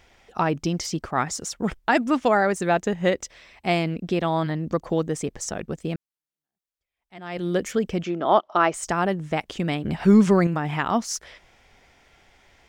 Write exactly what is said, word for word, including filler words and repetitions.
identity crisis right before I was about to hit and get on and record this episode with them. And I literally kid you not, I started vacuuming, hoovering my house.